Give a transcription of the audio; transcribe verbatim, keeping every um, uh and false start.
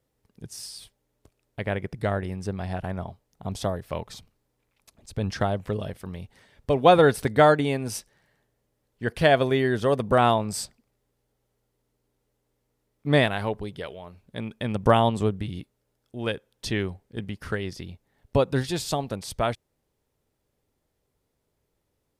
it's, I got to get the Guardians in my head. I know. I'm sorry, folks. It's been Tribe for life for me. But whether it's the Guardians, your Cavaliers, or the Browns, man, I hope we get one. And and the Browns would be lit too. It'd be crazy. But there's just something special.